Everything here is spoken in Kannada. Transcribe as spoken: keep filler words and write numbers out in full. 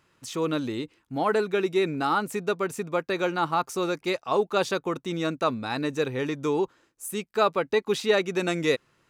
ಷೋನಲ್ಲಿ ಮಾಡೆಲ್ಗಳಿಗೆ ನಾನ್ ಸಿದ್ಧಪಡ್ಸಿದ್ ಬಟ್ಟೆಗಳ್ನ ಹಾಕ್ಸೋದಕ್ಕೆ ಅವ್ಕಾಶ ಕೊಡ್ತೀನಿ ಅಂತ ಮ್ಯಾನೇಜರ್ ಹೇಳಿದ್ದು ಸಿಕ್ಕಾಪಟ್ಟೆ ಖುಷಿ ಆಗಿದೆ ನಂಗೆ.